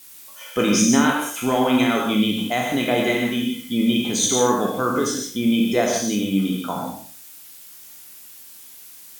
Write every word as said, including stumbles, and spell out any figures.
But he's not throwing out unique ethnic identity, unique historical purpose, unique destiny, and unique calling.